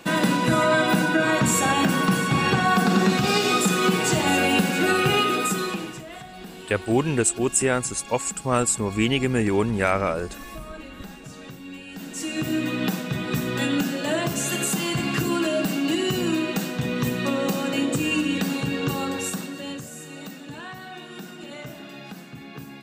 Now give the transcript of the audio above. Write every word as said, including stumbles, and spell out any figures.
Der Boden des Ozeans ist oftmals nur wenige Millionen Jahre alt.